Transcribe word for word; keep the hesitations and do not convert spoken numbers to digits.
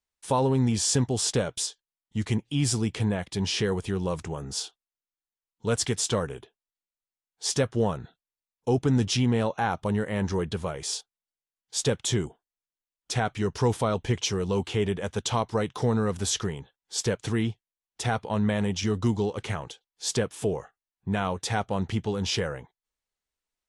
Following these simple steps, you can easily connect and share with your loved ones. Let's get started. Step one. Open the Gmail app on your Android device. Step two. Tap your profile picture located at the top right corner of the screen. Step three. Tap on Manage your Google account. Step four. Now tap on People and Sharing.